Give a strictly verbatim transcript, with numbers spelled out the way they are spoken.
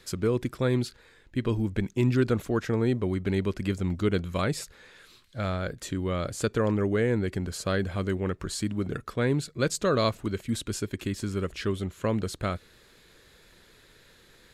disability claims, people who've been injured, unfortunately, but we've been able to give them good advice uh, to uh, set their on their way, and they can decide how they want to proceed with their claims. Let's start off with a few specific cases that I've chosen from this path.